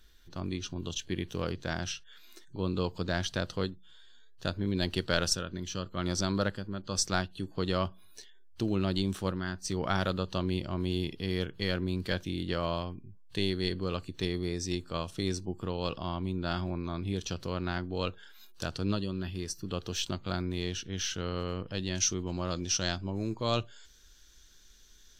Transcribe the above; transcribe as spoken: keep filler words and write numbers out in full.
Andi is mondott, spiritualitás, gondolkodás, tehát, hogy, tehát mi mindenképp erre szeretnénk sarkalni az embereket, mert azt látjuk, hogy a túl nagy információ áradat, ami, ami ér, ér minket így a tévéből, aki tévézik, a Facebookról, a mindenhonnan hírcsatornákból, tehát, hogy nagyon nehéz tudatosnak lenni, és, és ö, egyensúlyban maradni saját magunkkal.